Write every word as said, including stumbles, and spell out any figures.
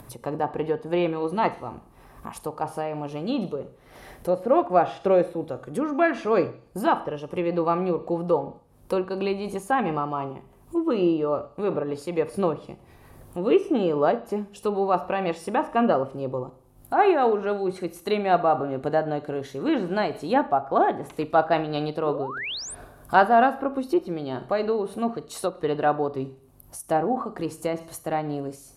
когда придет время узнать вам. А что касаемо женитьбы, то срок ваш трое суток дюж большой. Завтра же приведу вам Нюрку в дом. Только глядите сами, маманя, вы ее выбрали себе в снохи. Вы с ней ладьте, чтобы у вас промеж себя скандалов не было. А я уживусь хоть с тремя бабами под одной крышей. Вы же знаете, я покладистый, пока меня не трогают. А за раз пропустите меня, пойду усну хоть часок перед работой». Старуха, крестясь, посторонилась.